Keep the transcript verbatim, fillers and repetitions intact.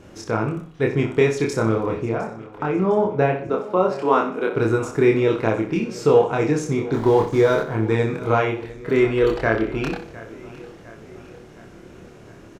It's done. Let me paste it somewhere over here. I know that the first one represents cranial cavity, so I just need to go here and then write cranial cavity.